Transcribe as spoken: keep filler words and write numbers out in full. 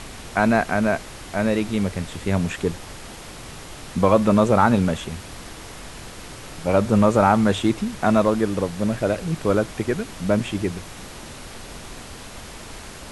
انا انا انا رجلي ما كانش فيها مشكله، بغض النظر عن المشي، بغض النظر عن مشيتي، انا راجل ربنا خلقني اتولدت كده بمشي كده.